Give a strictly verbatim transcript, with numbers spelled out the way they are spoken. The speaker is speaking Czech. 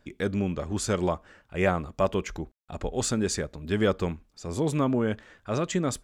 Edmunda Husserla a Jána Patočku a po osemdesiatom deviatom sa zoznamuje a začína